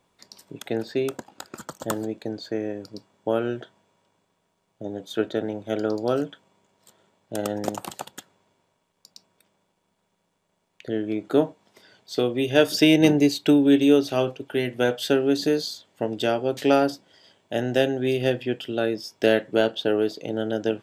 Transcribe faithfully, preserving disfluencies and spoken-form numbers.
you can see, and we can say world, and it's returning hello world, and there we go. So we have seen in these two videos how to create web services from Java class, and then we have utilized that web service in another